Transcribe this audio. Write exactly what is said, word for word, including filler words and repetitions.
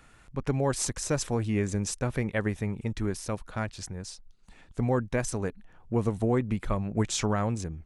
But the more successful he is in stuffing everything into his self-consciousness, the more desolate will the void become which surrounds him.